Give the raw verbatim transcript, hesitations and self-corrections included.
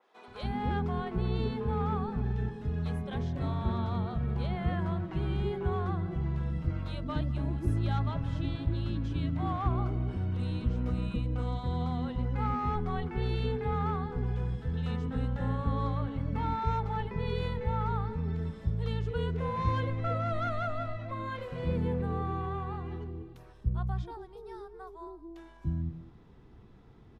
Обожала меня одного.